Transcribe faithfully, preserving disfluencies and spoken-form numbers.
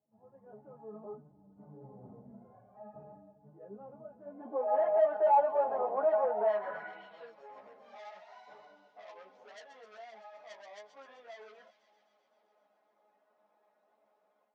எல்லாரும் அது போறதுக்கு முடிவு போயிருந்தாங்க. அவன் சரியில்லை, அவன் அப்படி அவன்